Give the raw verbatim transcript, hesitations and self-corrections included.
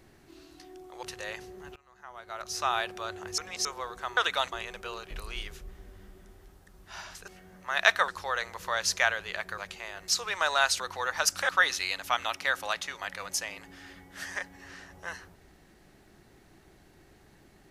Well, today. I don't know how I got outside, but I still need to have overcome really gone my inability to leave. My echo recording before I scatter the echo I can. This will be my last recorder. Has crazy, and if I'm not careful, I too might go insane.